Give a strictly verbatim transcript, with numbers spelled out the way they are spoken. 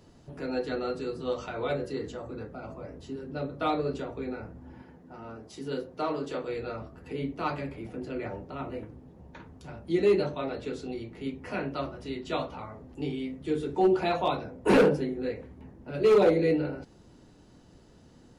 刚才讲到就是说海外的这些教会的败坏，其实那么大陆的教会呢，啊、呃，其实大陆教会呢可以大概可以分成两大类，啊，一类的话呢就是你可以看到的这些教堂，你就是公开化的这一类，呃，另外一类呢。